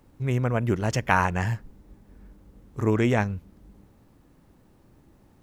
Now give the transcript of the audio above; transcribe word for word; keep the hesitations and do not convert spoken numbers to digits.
นี่มันวันหยุดราชการนะรู้หรือยัง